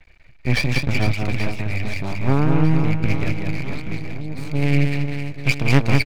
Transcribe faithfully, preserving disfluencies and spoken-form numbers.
Пишите разные слова, неприятные смыслы, что мне тоже